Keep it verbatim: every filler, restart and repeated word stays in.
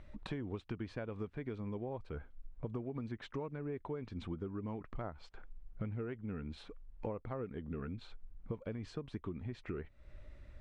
Too was to be said of the figures on the water, of the woman's extraordinary acquaintance with the remote past, and her ignorance, or apparent ignorance, of any subsequent history.